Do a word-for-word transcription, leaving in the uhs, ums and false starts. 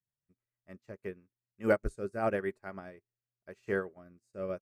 and checking new episodes out every time I, I share one. So uh,